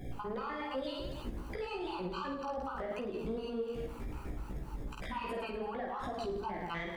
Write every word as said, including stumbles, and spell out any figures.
ก่อนหน้านี้ก็ยังเห็นพันคนปกติดีใครจะไปรู้เลยว่าเขาคิดแบบนั้น